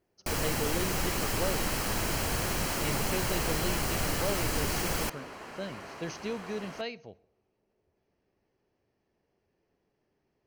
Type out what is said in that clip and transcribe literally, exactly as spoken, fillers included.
but they believe different ways. And because they believe different ways, they see different things. They're still good and faithful.